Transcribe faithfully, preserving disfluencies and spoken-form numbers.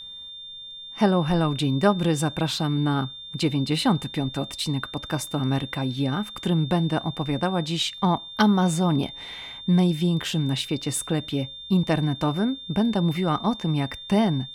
Hello, hello, dzień dobry. Zapraszam na dziewięćdziesiąty piąty odcinek podcastu Ameryka i ja, w którym będę opowiadała dziś o Amazonie, największym na świecie sklepie internetowym. Będę mówiła o tym, jak ten